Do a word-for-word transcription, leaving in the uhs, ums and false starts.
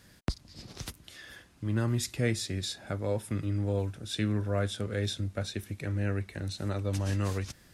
Minami's cases have often involved civil rights of Asian Pacific Americans and other minorities.